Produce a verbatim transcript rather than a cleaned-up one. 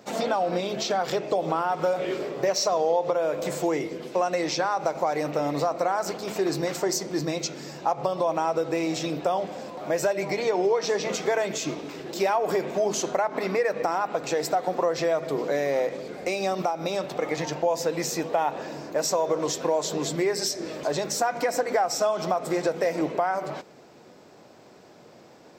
Finalmente, a retomada dessa obra que foi planejada há quarenta anos atrás e que, infelizmente, foi simplesmente abandonada desde então. Mas a alegria hoje é a gente garantir que há o recurso para a primeira etapa, que já está com o projeto é, em andamento para que a gente possa licitar essa obra nos próximos meses. A gente sabe que essa ligação de Mato Verde até Rio Pardo